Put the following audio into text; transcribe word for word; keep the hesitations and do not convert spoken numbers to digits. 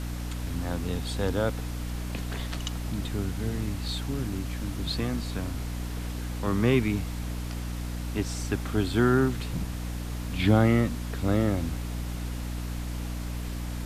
And now they have set up into a very swirly chunk of sandstone. Or maybe it's the preserved giant clan.